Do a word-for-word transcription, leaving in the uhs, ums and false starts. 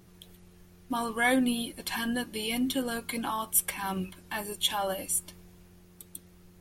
Mulroney attended the Interlochen Arts Camp as a cellist.